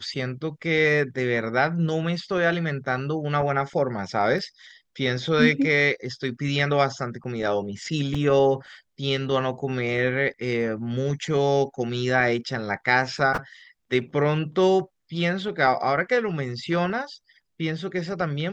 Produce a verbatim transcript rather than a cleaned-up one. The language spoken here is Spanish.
siento que de verdad no me estoy alimentando de una buena forma, ¿sabes? Pienso de Ujú. que estoy pidiendo bastante comida a domicilio, tiendo a no comer eh, mucho comida hecha en la casa. De pronto pienso que a- ahora que lo mencionas, pienso que esa también